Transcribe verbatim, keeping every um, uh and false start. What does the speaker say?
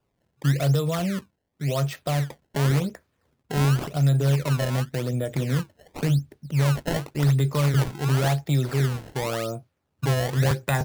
The other one, Watchpath polling, is another environment polling that you need. It, Watchpath is because React uses uh, the Webpack